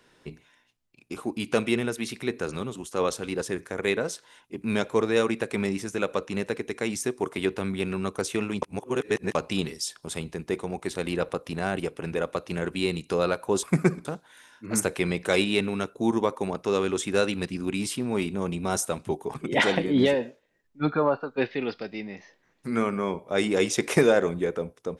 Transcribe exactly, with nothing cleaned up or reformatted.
Y, ju- y también en las bicicletas, ¿no? Nos gustaba salir a hacer carreras. Eh, Me acordé ahorita que me dices de la patineta que te caíste, porque yo también en una ocasión lo intenté por aprender patines. O sea, intenté como que salir a patinar y aprender a patinar bien y toda la cosa. Ujú. Hasta que me caí en una curva como a toda velocidad y me di durísimo y no, ni más tampoco. Y ya, Salí en y eso. ya nunca más tocaste los patines. No, no, ahí, ahí se quedaron ya tampoco.